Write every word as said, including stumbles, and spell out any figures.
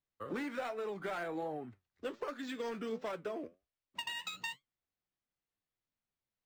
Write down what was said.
Leave that little guy alone. The fuck is you gonna do if I don't?